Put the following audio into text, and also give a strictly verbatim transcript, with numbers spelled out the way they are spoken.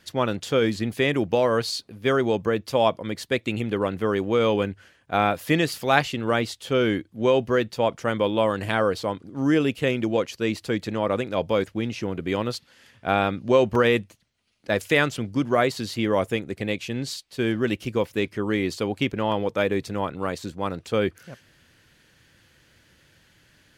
It's one and two. Zinfandel Boris, very well-bred type. I'm expecting him to run very well. And uh, Finis Flash in race two, well-bred type trained by Lauren Harris. I'm really keen to watch these two tonight. I think they'll both win, Sean, to be honest. Um, well-bred. They've found some good races here, I think, the Connections, to really kick off their careers. So we'll keep an eye on what they do tonight in races one and two. Yep.